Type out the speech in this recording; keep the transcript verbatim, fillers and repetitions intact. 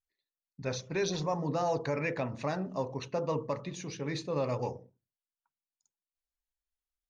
Després es va mudar al carrer Canfranc al costat del Partit Socialista d'Aragó.